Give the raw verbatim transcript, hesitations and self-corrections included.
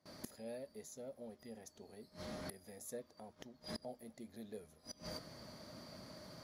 Frères et sœurs ont été restaurés et vingt-sept en tout ont intégré l'œuvre.